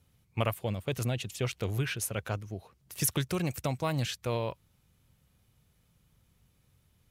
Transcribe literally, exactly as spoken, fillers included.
марафонов. Это значит все, что выше сорока двух. Физкультурник в том плане, что